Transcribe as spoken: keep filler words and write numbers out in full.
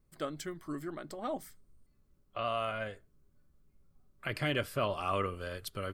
done to improve your mental health? Uh, I kind of fell out of it, but I